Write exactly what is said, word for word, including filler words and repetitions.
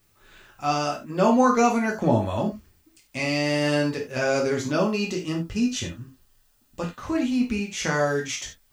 Uh, no more Governor Cuomo, and uh, there's no need to impeach him, but could he be charged